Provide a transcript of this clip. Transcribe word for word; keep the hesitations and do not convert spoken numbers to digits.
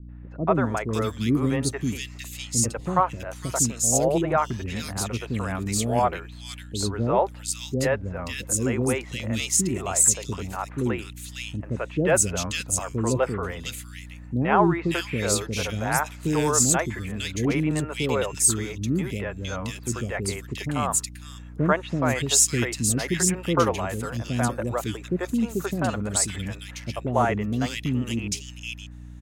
Other microbes move in defeat, in the process sucking all the oxygen out of the surrounding waters. The result? Dead zones that lay waste to any sea life that could not flee, and such dead zones are proliferating. Now research shows that a vast store of nitrogen is waiting in the soil to create new dead zones for decades to come. French scientists traced nitrogen fertilizer and found that roughly fifteen percent of the nitrogen applied in nineteen eighty